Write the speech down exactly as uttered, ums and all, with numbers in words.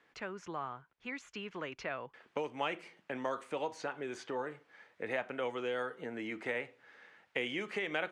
Toe's Law. Here's Steve Leto. Both Mike and Mark Phillips sent me the story. It happened over there in the U K. A U K medical